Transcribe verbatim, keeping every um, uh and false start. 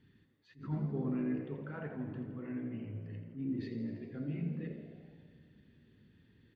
Si compone nel toccare contemporaneamente, quindi simmetricamente,